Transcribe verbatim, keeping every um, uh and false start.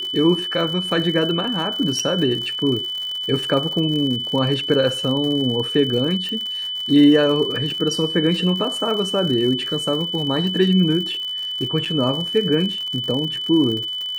eu ficava fadigado mais rápido, sabe? Tipo, eu ficava com, com a respiração ofegante e a respiração ofegante não passava, sabe? Eu descansava por mais de três minutos e continuava ofegante. Então, tipo,